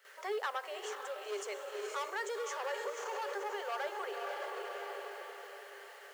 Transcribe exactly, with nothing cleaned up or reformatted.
তাই আমাকে এই সুযোগ দিয়েছেন। আমরা যদি সবাই ঐক্যবদ্ধভাবে লড়াই করি